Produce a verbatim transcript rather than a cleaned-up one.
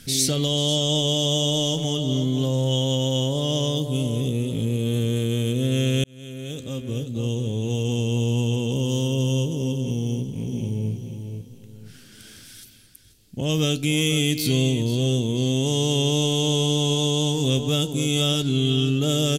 सलामुल्लाह अबदा वबगीतु वबगी अल्लाह